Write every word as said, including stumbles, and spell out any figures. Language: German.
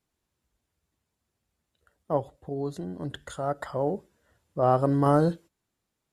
Auch Posen und Krakau waren mal